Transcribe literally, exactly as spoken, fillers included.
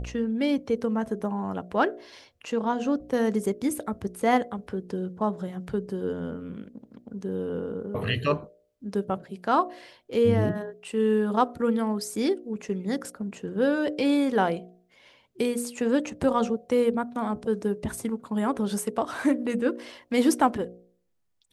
Tu mets tes tomates dans la poêle, tu rajoutes euh, les épices, un peu de sel, un peu de poivre et un peu de, de, Paprika. de paprika. Et euh, Mhm. tu râpes l'oignon aussi, ou tu le mixes comme tu veux, et l'ail. Et si tu veux, tu peux rajouter maintenant un peu de persil ou coriandre, je sais pas, les deux, mais juste un peu.